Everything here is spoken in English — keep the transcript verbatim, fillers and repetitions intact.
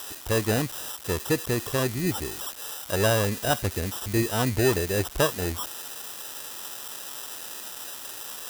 program for crypto card users, allowing applicants to be onboarded as partners.